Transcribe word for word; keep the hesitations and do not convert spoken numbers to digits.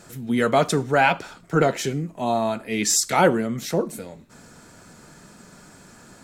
we are about to wrap production on a Skyrim short film.